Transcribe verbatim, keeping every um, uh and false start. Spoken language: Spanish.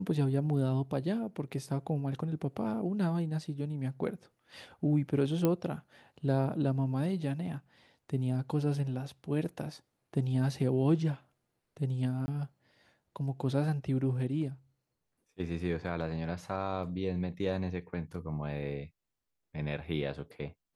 Pues se había mudado para allá porque estaba como mal con el papá, una vaina así, yo ni me acuerdo. Uy, pero eso es otra. La, la mamá de Yanea tenía cosas en las puertas, tenía cebolla, tenía como cosas antibrujería. Sí, sí, sí, o sea, la señora está bien metida en ese cuento como de energías, ¿o qué?